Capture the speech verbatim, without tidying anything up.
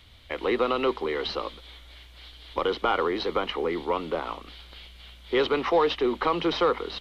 and leaving a nuclear sub. But his batteries eventually run down. He has been forced to come to surface